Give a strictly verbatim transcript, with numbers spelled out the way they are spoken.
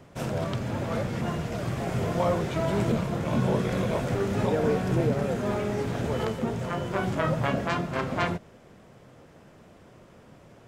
Why would you do that? We don't know that enough. Yeah, we, we are.